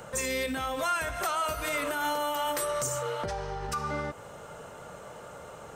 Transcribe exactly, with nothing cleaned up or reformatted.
দিন আমায় পাবি না।